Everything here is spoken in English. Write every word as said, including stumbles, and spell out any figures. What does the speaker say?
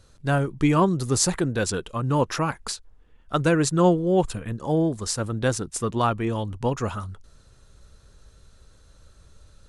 Now beyond the second desert are no tracks, and there is no water in all the seven deserts that lie beyond Bodrahan.